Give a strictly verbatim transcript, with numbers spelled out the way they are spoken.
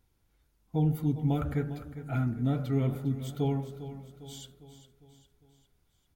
Whole Food Market and natural food stores